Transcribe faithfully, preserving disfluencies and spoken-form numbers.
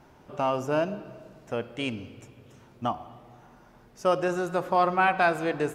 two thousand thirteen. Now, so this is the format as we discussed.